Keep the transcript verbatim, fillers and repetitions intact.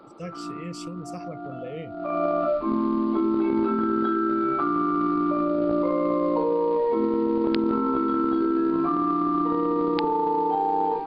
محتاجش ايه الشغل سحلك ولا ايه؟